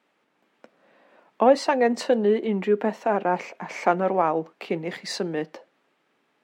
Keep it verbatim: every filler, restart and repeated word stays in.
Oes angen tynnu unrhyw beth arall allan o'r wal cyn i chi symud.